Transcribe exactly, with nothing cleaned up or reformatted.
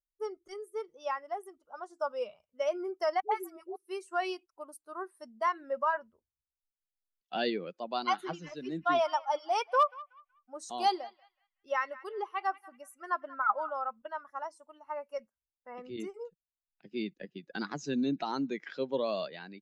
لازم تنزل، يعني لازم تبقى ماشي طبيعي، لان انت لازم يكون في شويه كوليسترول في الدم برضو. ايوه طبعا انا حاسس ان انت لو قليته مشكله. آه. يعني كل حاجه في جسمنا بالمعقول، وربنا ما خلقش كل حاجه كده، فهمتني؟ اكيد اكيد اكيد انا حاسس ان انت عندك خبره يعني